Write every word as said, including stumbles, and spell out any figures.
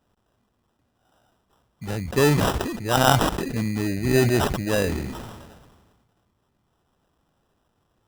The ghosts laughed in the weirdest way.